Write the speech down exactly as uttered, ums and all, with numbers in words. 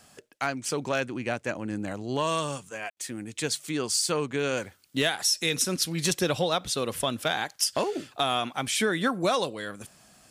I'm so glad that we got that one in there. Love that tune. It just feels so good. Yes, and since we just did a whole episode of fun facts, oh, um, I'm sure you're well aware of the